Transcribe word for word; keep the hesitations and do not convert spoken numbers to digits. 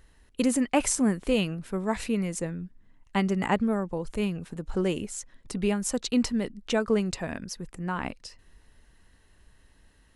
It is an excellent thing for ruffianism and an admirable thing for the police to be on such intimate juggling terms with the night.